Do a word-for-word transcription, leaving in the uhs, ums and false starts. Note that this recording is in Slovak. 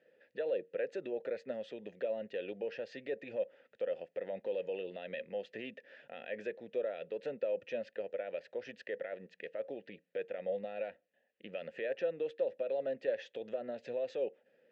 Ďalej predsedu okresného súdu v Galante Ľuboša Sigetyho, ktorého v prvom kole volil najmä Most Hit, a exekútora a docenta občianskeho práva z Košickej právnickej fakulty Petra Molnára. Ivan Fiačan dostal v parlamente až stodvanásť hlasov.